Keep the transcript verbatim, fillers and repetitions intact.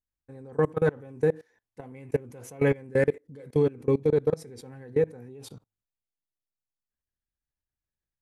vendiendo ropa, de repente también te, te sale vender ga- tú, el producto que tú haces, que son las galletas y eso.